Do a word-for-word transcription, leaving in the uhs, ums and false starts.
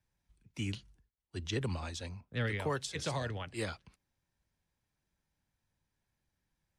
delegitimizing there we the go. court system. It's a hard one. Yeah.